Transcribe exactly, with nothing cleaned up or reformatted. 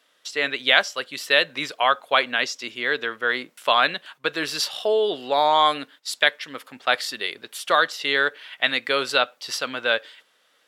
understand that, yes, like you said, these are quite nice to hear. They're very fun, but there's this whole long spectrum of complexity that starts here and it goes up to some of the